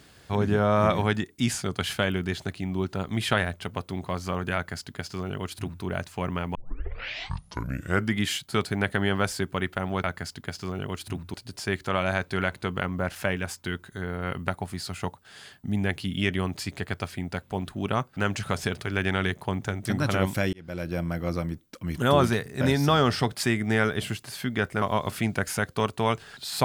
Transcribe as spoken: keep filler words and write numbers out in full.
hogy, uh, hogy iszonyatos fejlődésnek indult a mi saját csapatunk azzal, hogy elkezdtük ezt az anyagot struktúrált formában. Eddig is tudod, hogy nekem ilyen veszőparipám volt, elkezdtük ezt az anyagot struktúrát. A cégtől a lehető legtöbb ember, fejlesztők, back office-osok, mindenki írjon cikkeket a fintech pont hu-ra. Nem csak azért, hogy legyen elég contentünk, nem hanem... csak a fejébe legyen meg az, amit, amit tud. Azért, én nagyon sok cégnél, és most ez független a, a fintech szektortól,